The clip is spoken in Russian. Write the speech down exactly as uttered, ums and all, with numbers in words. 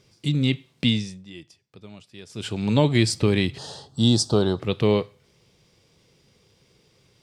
и не пиздеть. Потому что я слышал много историй. И историю про то,